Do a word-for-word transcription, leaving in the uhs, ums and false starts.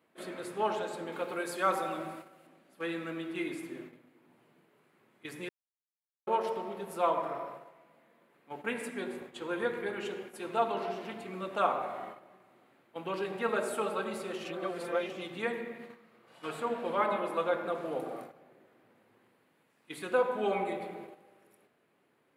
Всеми сложностями, которые связаны с военными действиями. Из них того, что будет завтра. Но, в принципе, человек, верующий, всегда должен жить именно так. Он должен делать все зависящее от него в сегодняшний день, но все упование возлагать на Бога. И всегда помнить,